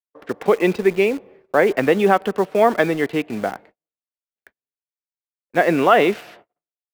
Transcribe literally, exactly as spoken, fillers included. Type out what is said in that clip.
you're put into the game, right? And then you have to perform, and then you're taken back. Now, in life,